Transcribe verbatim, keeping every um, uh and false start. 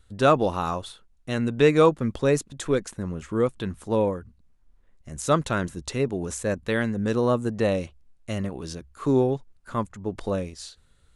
double house, and the big open place betwixt them was roofed and floored. And sometimes the table was set there in the middle of the day, and it was a cool, comfortable place.